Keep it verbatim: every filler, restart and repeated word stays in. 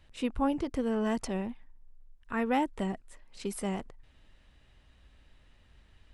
She pointed to the letter. "I read that," she said.